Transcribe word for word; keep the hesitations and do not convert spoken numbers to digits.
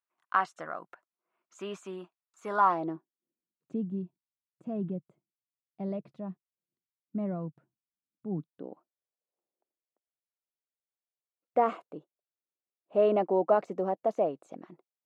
Asterope, Sisi, Silaeno, Tigi, Teiget, Elektra, Merope, puuttuu. Tähti, heinäkuu kaksituhattaseitsemän.